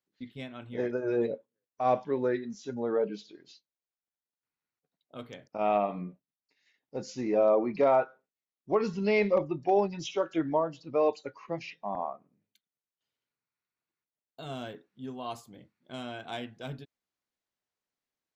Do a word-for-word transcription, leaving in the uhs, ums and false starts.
You can't unhear it. They, they, they operate in similar registers. Okay. Um, let's see. Uh, we got, what is the name of the bowling instructor Marge develops a crush on? Uh, you lost me. Uh, I I did.